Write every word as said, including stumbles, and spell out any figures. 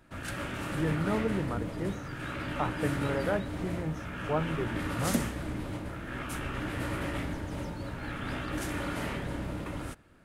Y el noble marqués hasta ignorará quién es Juan de Guzmán.